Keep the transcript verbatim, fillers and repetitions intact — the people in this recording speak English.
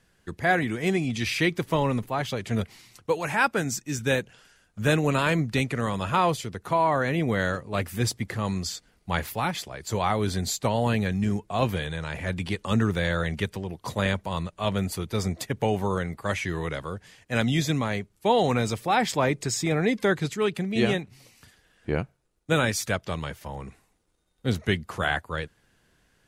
your pad or you do anything, you just shake the phone and the flashlight turns on. But what happens is that then when I'm dinking around the house or the car or anywhere, like this becomes my flashlight. So I was installing a new oven, and I had to get under there and get the little clamp on the oven so it doesn't tip over and crush you or whatever. And I'm using my phone as a flashlight to see underneath there because it's really convenient. Yeah. yeah. Then I stepped on my phone. There's a big crack right